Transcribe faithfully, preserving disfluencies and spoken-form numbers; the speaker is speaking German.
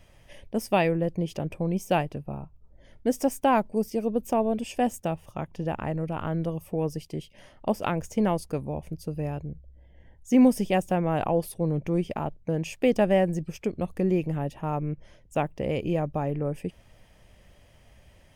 dass Violet nicht an Tonys Seite war. »Mister Stark, wo ist Ihre bezaubernde Schwester?« fragte der ein oder andere vorsichtig, aus Angst hinausgeworfen zu werden. »Sie muss sich erst einmal ausruhen und durchatmen. Später werden Sie bestimmt noch Gelegenheit haben«, sagte er eher beiläufig.